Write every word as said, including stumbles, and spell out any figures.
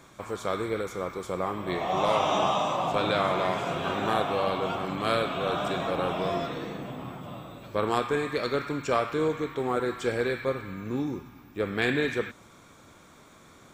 फिर सादिक़ अलैहिस्सलाम भी अल्लाहुम्मा सल्लि अला मुहम्मद व अला मुहम्मद वअज्जिल फरजहम। फरमाते हैं कि अगर तुम चाहते हो कि तुम्हारे चेहरे पर नूर, या मैंने जब